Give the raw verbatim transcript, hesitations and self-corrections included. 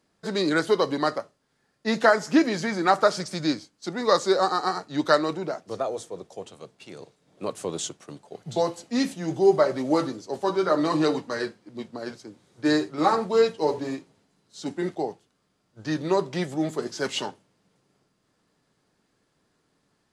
to me in respect of the matter. He can give his reason after sixty days. Supreme Court say, uh, uh, uh, you cannot do that. But that was for the Court of Appeal, not for the Supreme Court. But if you go by the wordings, unfortunately, I'm not here with my with my thing. The language of the Supreme Court did not give room for exception.